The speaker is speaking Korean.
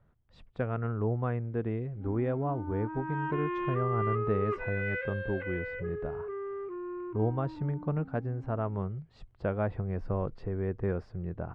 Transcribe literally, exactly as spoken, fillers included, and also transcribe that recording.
십자가는 로마인들이 노예와 외국인들을 처형하는 데에 사용했던 도구였습니다. 로마 시민권을 가진 사람은 십자가형에서 제외되었습니다.